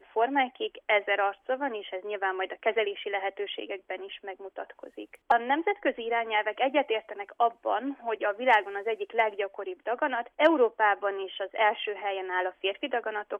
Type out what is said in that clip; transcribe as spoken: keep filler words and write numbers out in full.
formákig, ezer arca van, és ez nyilván majd a kezelési lehetőségekben is megmutatkozik. A nemzetközi irányelvek egyetértenek abban, hogy a világon az egyik leggyakoribb daganat, Európában is az első helyen áll a férfi daganatok